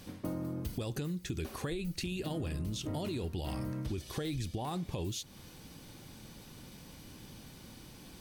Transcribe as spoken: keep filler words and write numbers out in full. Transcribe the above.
Welcome to the Craig T. Owens audio blog with Craig's blog post.